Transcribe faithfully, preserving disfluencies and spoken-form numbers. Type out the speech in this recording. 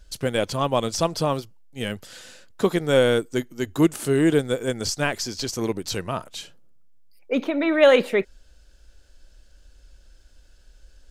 spend our time on. And sometimes, you know, cooking the, the, the good food and the, and the snacks is just a little bit too much. It can be really tricky.